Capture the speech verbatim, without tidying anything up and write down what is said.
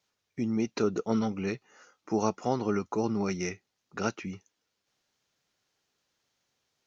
Une méthode en anglais pour apprendre le cornouaillais, gratuit.